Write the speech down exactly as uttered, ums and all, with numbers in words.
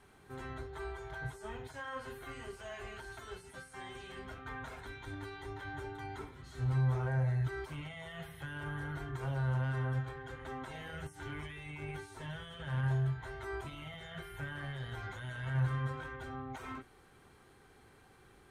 Sometimes it feels like it's just the same. So I can't find my inspiration. I can't find my